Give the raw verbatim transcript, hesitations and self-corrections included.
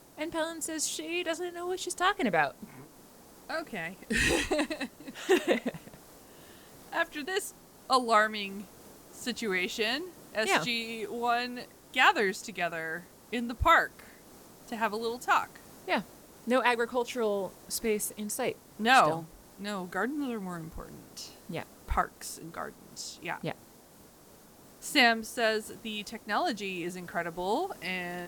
And Pelin says she doesn't know what she's talking about. Okay. After this alarming situation, S G one yeah. gathers together in the park to have a little talk. Yeah. No agricultural space in sight. No. Still. No, gardens are more important. Yeah. Parks and gardens. Yeah. Yeah. Sam says the technology is incredible and